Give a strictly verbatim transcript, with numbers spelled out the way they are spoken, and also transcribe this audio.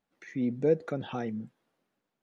Puis Bud Konheim.